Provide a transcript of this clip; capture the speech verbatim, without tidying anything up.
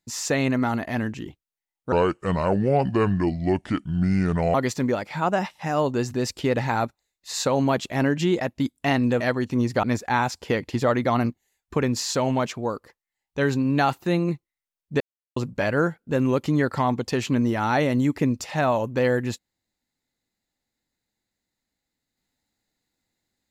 insane amount of energy. Right? right. And I want them to look at me and August and be like, how the hell does this kid have so much energy at the end of everything? He's gotten his ass kicked. He's already gone and put in so much work. There's nothing that feels better than looking your competition in the eye, and you can tell they're just